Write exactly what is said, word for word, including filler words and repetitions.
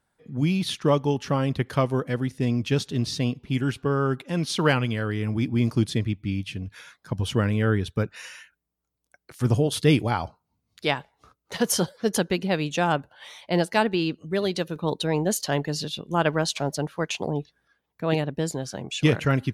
We struggle trying to cover everything just in Saint Petersburg and surrounding area. And we, we include Saint Pete Beach and a couple of surrounding areas. But for the whole state, wow. Yeah, that's a, that's a big, heavy job. And it's got to be really difficult during this time because there's a lot of restaurants, unfortunately, going out of business, I'm sure. Yeah, trying to keep